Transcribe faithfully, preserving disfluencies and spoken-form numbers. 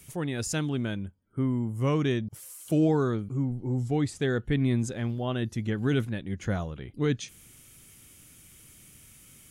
California assemblymen who voted for, who, who voiced their opinions and wanted to get rid of net neutrality, which